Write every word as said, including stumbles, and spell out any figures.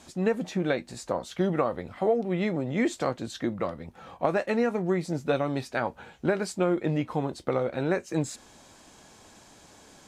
It's never too late to start scuba diving. How old were you when you started scuba diving? Are there any other reasons that I missed out? Let us know in the comments below, and let's inspire